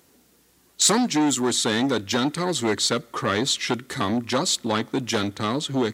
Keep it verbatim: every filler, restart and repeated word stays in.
Some Jews were saying that Gentiles who accept Christ should come just like the Gentiles who